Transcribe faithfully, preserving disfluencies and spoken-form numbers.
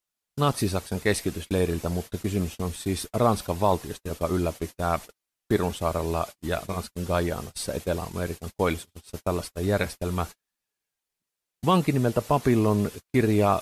Natsi-Saksan keskitysleiriltä, mutta kysymys on siis Ranskan valtiosta, joka ylläpitää Pirunsaarella ja Ranskan Guyanassa, Etelä-Amerikan koillisosassa tällaista järjestelmää. Vanki nimeltä Papillon kirja